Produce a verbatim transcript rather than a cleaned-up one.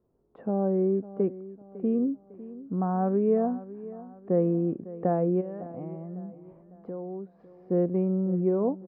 Choi Tek-tin, Maria Dyer, and Jocelyn Yeoh.